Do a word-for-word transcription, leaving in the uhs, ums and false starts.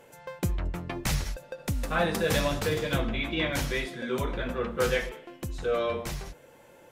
Hi, this is a demonstration of D T M S based load control project. So